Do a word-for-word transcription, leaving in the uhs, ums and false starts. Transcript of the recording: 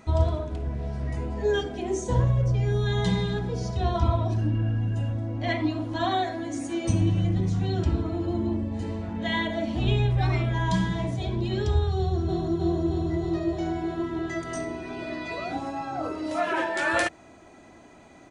Look inside you and be strong, and you'll finally see the truth, that a hero lies in you.